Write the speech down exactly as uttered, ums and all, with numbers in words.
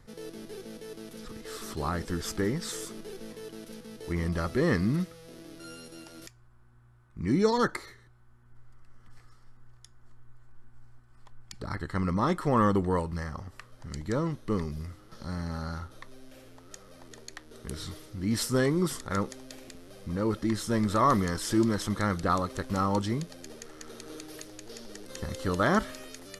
So we fly through space. We end up in New York. Doctor coming to my corner of the world now. There we go. Boom. Uh, there's these things. I don't know what these things are. I'm going to assume there's some kind of Dalek technology. Can I kill that?